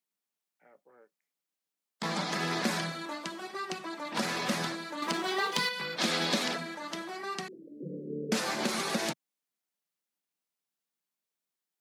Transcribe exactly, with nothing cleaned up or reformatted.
at work.